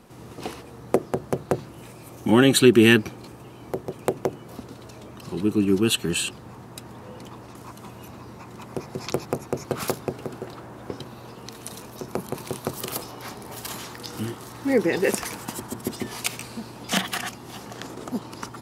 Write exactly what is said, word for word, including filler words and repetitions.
Morning, sleepyhead. I'll wiggle your whiskers. Come here, Bandit.